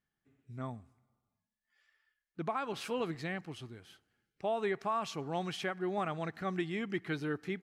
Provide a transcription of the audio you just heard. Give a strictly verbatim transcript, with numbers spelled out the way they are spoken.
known. The Bible's full of examples of this. Paul the Apostle, Romans chapter one, I want to come to you because there are people